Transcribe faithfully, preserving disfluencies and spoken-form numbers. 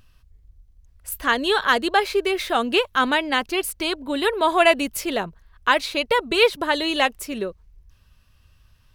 স্থানীয় আদিবাসীদের সঙ্গে আমার নাচের স্টেপগুলোর মহড়া দিচ্ছিলাম আর সেটা বেশ ভালোই লাগছিল।